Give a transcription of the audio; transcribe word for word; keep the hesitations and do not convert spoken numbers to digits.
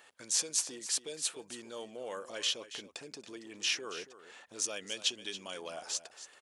And since the expense will be no more, I shall contentedly insure it, as I mentioned in my last.